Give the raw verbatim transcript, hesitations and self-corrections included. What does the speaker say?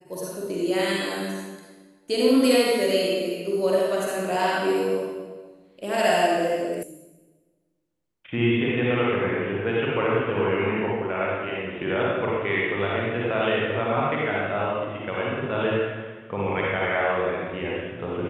cosas cotidianas. Tienes un día diferente, tus horas pasan rápido, es agradable. Sí, sí entiendo lo que me dices. De hecho, por eso se volvió muy popular aquí en mi ciudad, porque pues, la gente sale, o sea, más que cansado físicamente, sale como recargado de energías. Entonces,